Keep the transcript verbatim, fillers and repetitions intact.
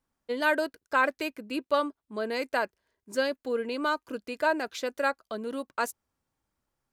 तमिळनाडूंत कार्तिक दीपम मनयतात जंय पूर्णिमा कृतिका नक्षत्राक अनुरूप आसता.